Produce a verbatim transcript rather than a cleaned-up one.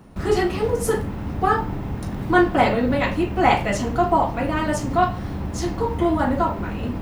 คือฉันแค่รู้สึกว่ามันแปลกมันเป็นอย่างที่แปลกแต่ฉันก็บอกไม่ได้แล้วฉันก็ฉันก็กลัวนึกออกไหม